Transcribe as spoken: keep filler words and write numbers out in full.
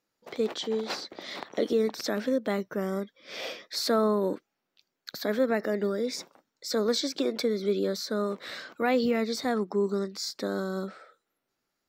pictures. Again, sorry for the background. So, sorry for the background noise. So, let's just get into this video. So, right here, I just have Google and stuff.